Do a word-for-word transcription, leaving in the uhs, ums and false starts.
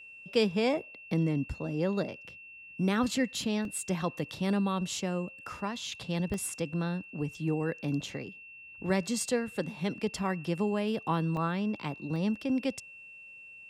a hit and then play a lick. Now's your chance to help the Canna Mom Show crush cannabis stigma with your entry. Register for the Hemp Guitar giveaway online at lambkin guitar